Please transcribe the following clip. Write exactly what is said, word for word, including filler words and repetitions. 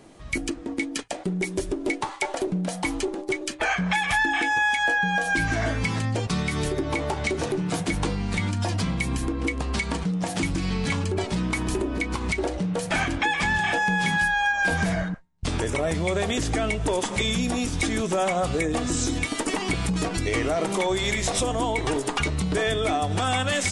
Te traigo de mis cantos y mis ciudades el arco iris sonoro del amanecer.